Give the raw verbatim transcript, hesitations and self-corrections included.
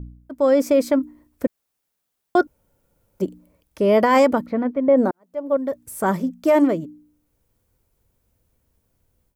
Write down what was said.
പോയ ശേഷം കേടായ ഭക്ഷണത്തിൻ്റെ നാറ്റം കൊണ്ട് സഹിക്കാൻ വയ്യ.